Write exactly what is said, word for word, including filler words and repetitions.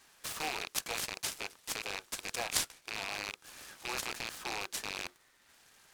forward to getting to the, to the, to the desk. You know, I'm always looking forward to